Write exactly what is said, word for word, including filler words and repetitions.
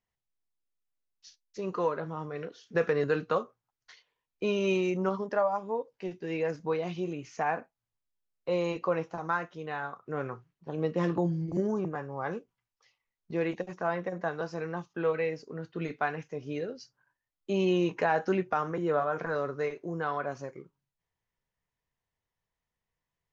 cinco horas más o menos, dependiendo del top. Y no es un trabajo que tú digas, voy a agilizar eh, con esta máquina. No, no, realmente es algo muy manual. Yo ahorita estaba intentando hacer unas flores, unos tulipanes tejidos, y cada tulipán me llevaba alrededor de una hora hacerlo.